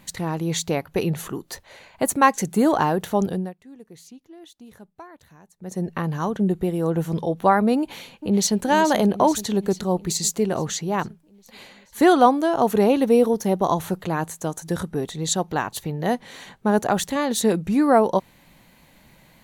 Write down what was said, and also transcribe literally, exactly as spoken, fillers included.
Australië sterk beïnvloed. Het maakt deel uit van een natuurlijke cyclus die gepaard gaat met een aanhoudende periode van opwarming in de centrale en oostelijke tropische Stille Oceaan. Veel landen over de hele wereld hebben al verklaard dat de gebeurtenis zal plaatsvinden, maar het Australische Bureau of